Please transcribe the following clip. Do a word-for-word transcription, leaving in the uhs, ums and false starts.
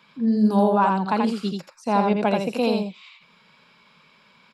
no va, no califica. O sea, me parece que